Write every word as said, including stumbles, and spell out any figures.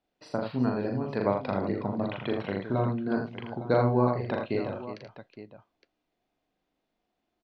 Questa fu una delle molte battaglie combattute tra i clan Tokugawa e Takeda.